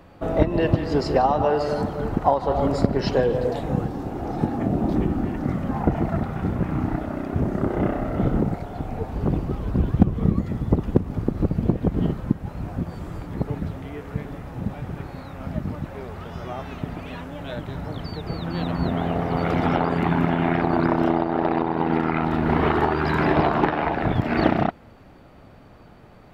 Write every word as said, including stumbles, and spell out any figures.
Ende dieses Jahres außer Dienst gestellt.